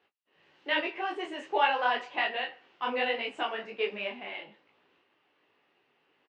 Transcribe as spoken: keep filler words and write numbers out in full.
Now, because this is quite a large cabinet, I'm going to need someone to give me a hand.